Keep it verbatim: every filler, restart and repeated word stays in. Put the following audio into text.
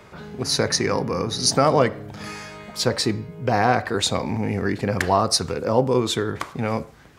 with sexy elbows. It's not like sexy back or something, you know, where you can have lots of it. Elbows are, you know,